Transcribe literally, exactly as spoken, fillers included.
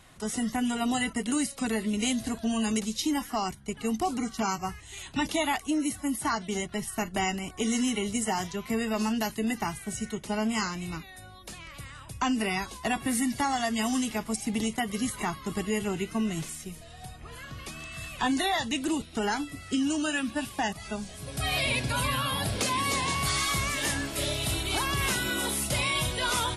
Sto sentendo l'amore per lui scorrermi dentro come una medicina forte che un po' bruciava, ma che era indispensabile per star bene e lenire il disagio che aveva mandato in metastasi tutta la mia anima. Andrea rappresentava la mia unica possibilità di riscatto per gli errori commessi. Andrea De Gruttola, il numero imperfetto.